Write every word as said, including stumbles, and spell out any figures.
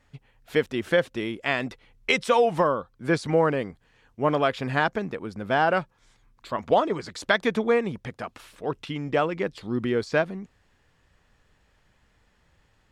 fifty-fifty, and it's over this morning. One election happened. It was Nevada. Trump won. He was expected to win. He picked up fourteen delegates, Rubio seven.